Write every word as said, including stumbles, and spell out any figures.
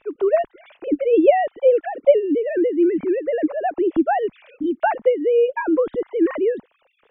estructuras, entre ellas el cartel de grandes dimensiones de la entrada principal y partes de ambos escenarios.